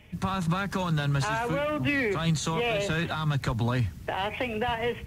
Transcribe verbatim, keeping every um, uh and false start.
Path back on then, Missus I Foot. will do. Try and sort yeah. this out amicably. I think that is